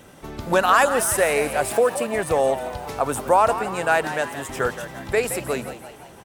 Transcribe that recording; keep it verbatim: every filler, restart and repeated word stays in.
When I was saved, I was fourteen years old. I was brought up in the United Methodist Church, basically